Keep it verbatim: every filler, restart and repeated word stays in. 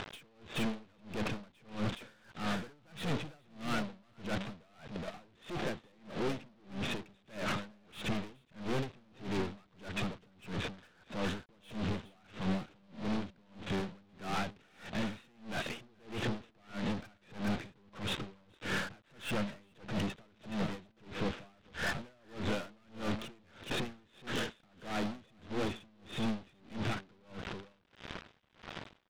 chores soon, help him get to my chores. Uh, but it was actually in two thousand nine when Michael Jackson died. And, uh, I was sick that day, and all you can do when you're sick is stay at home and watch T V. And the only thing on T V was Michael Jackson documentaries. And so I was just watching his life from, like, from when he was gone to when he died, and just seeing that he was able to inspire and impact so many people across the world at such a young age. I think he started singing at the age of three, four, five. And there I was a nine-year-old kid seeing this guy use his voice and singing to impact the world for the world.